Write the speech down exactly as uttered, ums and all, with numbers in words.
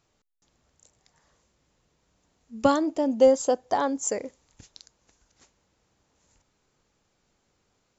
банд одесса танцы